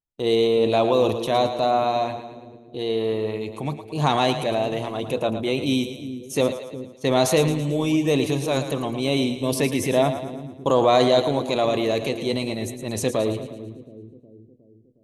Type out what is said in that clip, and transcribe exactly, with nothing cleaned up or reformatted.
eh, el agua de horchata, eh, ¿cómo es? Jamaica, la de Jamaica también. Y se, se me hace muy deliciosa esa gastronomía y no sé, quisiera probar ya como que la variedad que tienen en, es- en ese país.